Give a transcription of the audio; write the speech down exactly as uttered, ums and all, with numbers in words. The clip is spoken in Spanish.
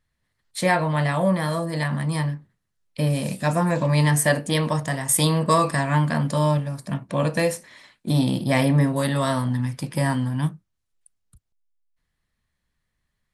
Llega como a la una, dos de la mañana. Eh, capaz me conviene hacer tiempo hasta las cinco que arrancan todos los transportes y, y ahí me vuelvo a donde me estoy quedando, ¿no?